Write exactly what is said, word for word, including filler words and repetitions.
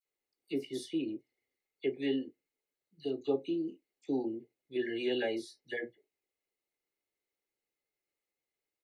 If you see, it will the Guppy tool will realize that